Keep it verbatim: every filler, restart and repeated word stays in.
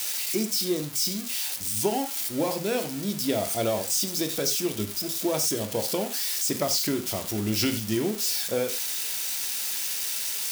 A T and T vend Warner Media. Alors, si vous n'êtes pas sûr de pourquoi c'est important, c'est parce que, enfin, pour le jeu vidéo, euh,